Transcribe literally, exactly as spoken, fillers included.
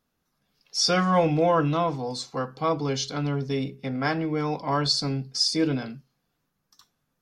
Several more novels were published under the Emanuel Arson pseudonym.